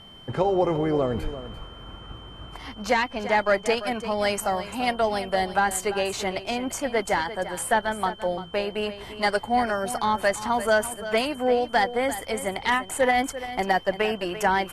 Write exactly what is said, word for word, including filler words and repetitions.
Nicole, what have we learned? Jack and Deborah, Dayton police are handling the investigation into the death of the seven-month-old baby. Now, the coroner's office tells us they've ruled that this is an accident and that the baby died